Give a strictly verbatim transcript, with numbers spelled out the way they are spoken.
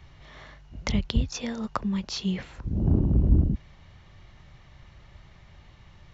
трагедия локомотив